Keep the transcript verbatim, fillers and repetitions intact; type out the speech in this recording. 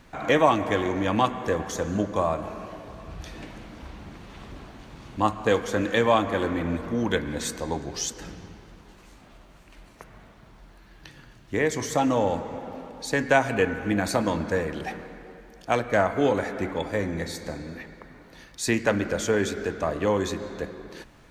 Evankeliumia Matteuksen mukaan. Matteuksen evankeliumin kuudennesta luvusta. Jeesus sanoo, sen tähden minä sanon teille, älkää huolehtiko hengestänne, siitä mitä söisitte tai joisitte,